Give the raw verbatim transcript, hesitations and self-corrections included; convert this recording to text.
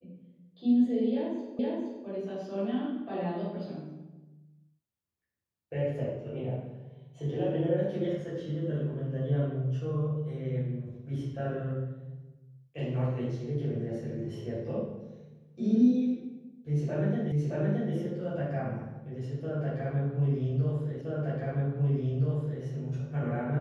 quince días por esa zona para dos personas. Perfecto, mira, si es que la primera vez que viajes a Chile te recomendaría mucho em, visitar el norte de Chile, que vendría a ser el desierto, y principalmente el, principalmente el desierto de Atacama. El desierto de Atacama es muy lindo, ofrece, de Atacama es muy lindo, ofrece muchos panoramas.